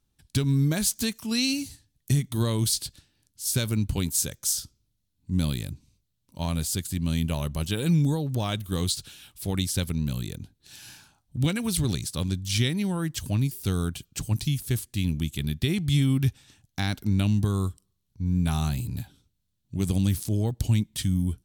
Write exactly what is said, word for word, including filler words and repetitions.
Domestically, it grossed seven point six million on a sixty million dollars budget, and worldwide grossed forty-seven million dollars. When it was released on the January twenty-third, twenty fifteen weekend, it debuted at number nine with only four point two